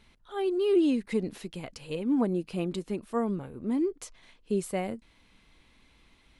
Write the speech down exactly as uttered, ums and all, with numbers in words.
"I knew you couldn't forget him when you came to think for a moment," he said.